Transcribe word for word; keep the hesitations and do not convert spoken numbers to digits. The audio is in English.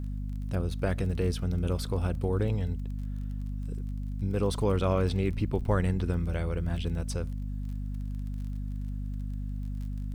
That was back in the days when the middle school had boarding, and middle schoolers always need people pouring into them, but I would imagine that's a